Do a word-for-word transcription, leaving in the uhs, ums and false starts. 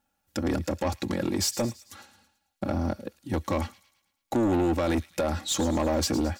tapahtumien listan, ää, joka kuuluu välittää suomalaisille